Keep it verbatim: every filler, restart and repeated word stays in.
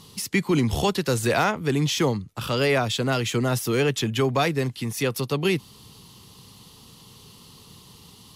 הספיקו למחות את הזיעה ולנשום, אחרי השנה הראשונה הסוערת של ג'ו ביידן כנשיא ארצות הברית.